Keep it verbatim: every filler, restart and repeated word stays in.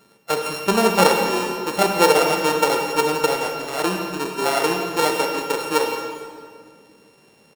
al sistema operatiu és el programa d'interacció entre maquinaris i usuaris de les aplicacions.